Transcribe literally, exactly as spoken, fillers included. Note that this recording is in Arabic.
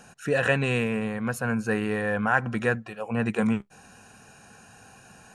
في اغاني مثلا زي معاك بجد، الاغنيه دي جميله.